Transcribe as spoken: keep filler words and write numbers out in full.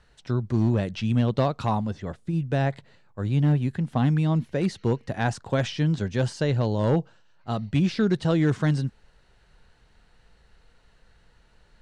boo at gmail dot com with your feedback, or, you know, you can find me on Facebook to ask questions or just say hello. Uh, be sure to tell your friends and